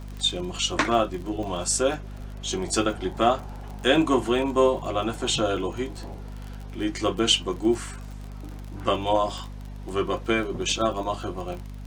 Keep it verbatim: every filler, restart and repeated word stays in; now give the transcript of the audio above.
שמחשבה, דיבור ומעשה, שמצד הקליפה אין גוברים בו על הנפש האלוהית להתלבש בגוף, במוח ובפה ובשאר רמ"ח איברים.